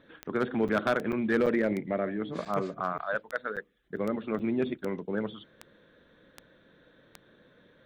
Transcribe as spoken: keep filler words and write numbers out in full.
Lo que es como viajar en un DeLorean maravilloso a, a, a épocas de, de cuando éramos unos niños y cuando comíamos